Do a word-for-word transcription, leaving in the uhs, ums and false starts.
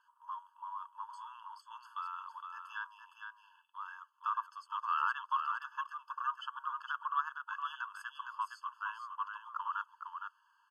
ما ما ما اظن صدفه ولد يعني يعني تعرف تصدق عارف برضه الحته انت كمان مش منه كده كل واحد بيبقى ليه لمسته الخاصه فاهم برضه مكونات مكونات